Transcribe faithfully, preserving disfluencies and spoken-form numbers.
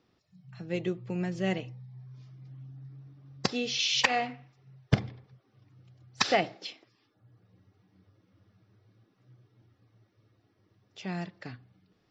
a vydupu mezery. Tiše, seď. Čárka.